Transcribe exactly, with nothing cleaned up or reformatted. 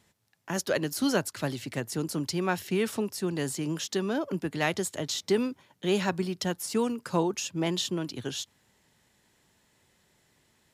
Hast du eine Zusatzqualifikation zum Thema Fehlfunktion der Singstimme und begleitest als Stimmrehabilitation-Coach Menschen und ihre Stimme?